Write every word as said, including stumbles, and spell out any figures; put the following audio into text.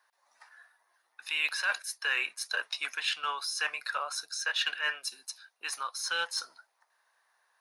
The exact date that the original Semikhah succession ended is not certain.